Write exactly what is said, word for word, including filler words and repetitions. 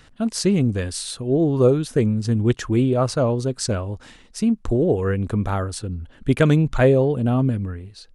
And seeing this, all those things in which we ourselves excel seem poor in comparison, becoming pale in our memories.